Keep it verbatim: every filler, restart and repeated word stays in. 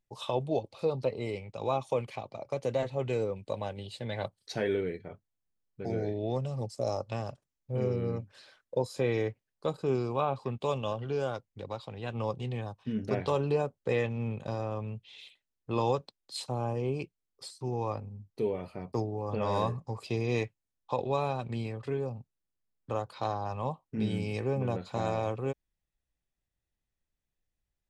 เขาบวกเพิ่มไปเองแต่ว่าคนขับอะก็จะได้เท่าเดิมประมาณนี้ใช่ไหมครับใช่เลยครับได้โอ้เลยน่าสงสารน่ะเอออืมโอเคก็คือว่าคุณต้นเนาะเลือกเดี๋ยวว่าขออนุญาตโน้ตนิดนึงนะอืมได้ครับคุณต้นเลือกเป็นเอ่อรถใช้ส่วนตัวครับตัวใช่เนาะโอเคเพราะว่ามีเรื่องราคาเนาะมีอืมเรื่องราคาเรื่องราคา